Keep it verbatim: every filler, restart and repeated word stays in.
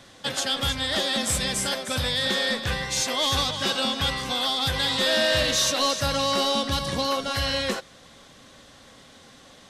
چمن سیصد گله شاد در آمد خانه شاد در آمد خانه